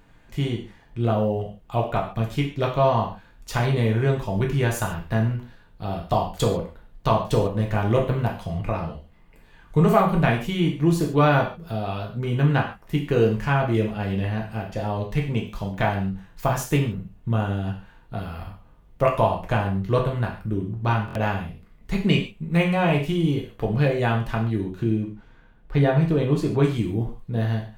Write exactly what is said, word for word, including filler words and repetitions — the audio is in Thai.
ที่เราเอากลับมาคิดแล้วก็ใช้ในเรื่องของวิทยาศาสตร์นั้นตอบโจทย์ตอบโจทย์ในการลดน้ำหนักของเราคุณผู้ฟังคนไหนที่รู้สึกว่ามีน้ำหนักที่เกินค่า บี เอ็ม ไอ นะฮะอาจจะเอาเทคนิคของการ fasting มาประกอบการลดน้ำหนักดูบ้างก็ได้เทคนิคง่ายๆที่ผมพยายามทำอยู่คือพยายามให้ตัวเองรู้สึกว่าหิวนะฮะ